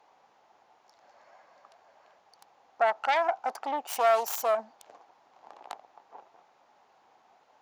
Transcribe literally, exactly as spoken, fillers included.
пока отключайся